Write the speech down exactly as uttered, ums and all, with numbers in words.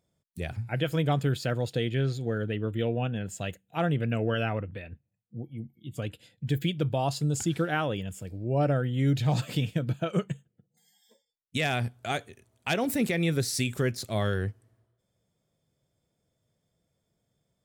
Yeah. I've definitely gone through several stages where they reveal one and it's like, I don't even know where that would have been. It's like defeat the boss in the secret alley. And it's like, what are you talking about? Yeah. I, I don't think any of the secrets are